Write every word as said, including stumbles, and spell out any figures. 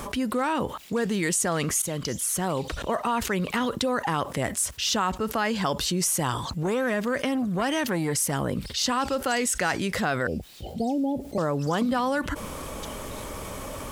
help you grow. Whether you're selling scented soap or offering outdoor outfits, Shopify helps you sell. Wherever and whatever you're selling, Shopify's got you covered. Sign up for a one dollar per